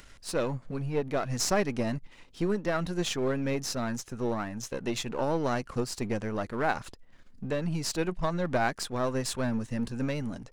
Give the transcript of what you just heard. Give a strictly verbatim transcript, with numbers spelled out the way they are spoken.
So, when he had got his sight again, he went down to the shore and made signs to the lions that they should all lie close together like a raft. Then he stood upon their backs while they swam with him to the mainland.